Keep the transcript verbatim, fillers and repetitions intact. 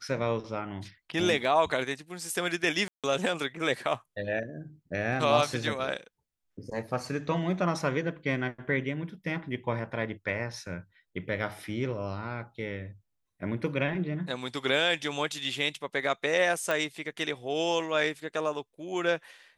que você vai usar no, Que no... legal, cara. Tem tipo um sistema de delivery lá dentro. Que legal. É, é, Top nossa, isso demais. isso aí facilitou muito a nossa vida, porque nós perdia muito tempo de correr atrás de peça e pegar fila lá, que é, é muito grande, né? É muito grande, um monte de gente para pegar peça, aí fica aquele rolo, aí fica aquela loucura.